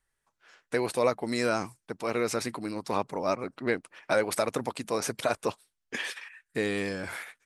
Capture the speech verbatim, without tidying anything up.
¿Te gustó la comida? Te puedes regresar cinco minutos a probar, a degustar otro poquito de ese plato. Eh,